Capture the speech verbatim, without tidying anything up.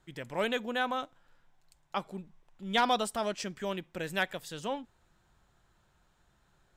И Де Бройне го няма. Ако няма да стават шампиони през някакъв сезон,